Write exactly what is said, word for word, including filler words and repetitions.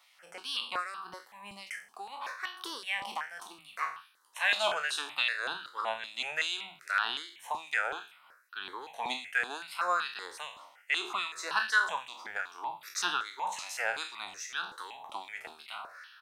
이들이 여러분의 고민을 듣고 함께 이야기 나눠드립니다. 사연을 보내실 때는 원하는 닉네임, 나이, 성별, 그리고 고민되는 상황에 대해서 에이포 용지 한 장 정도 분량으로 구체적이고 자세하게 보내주시면 더욱 도움이 됩니다.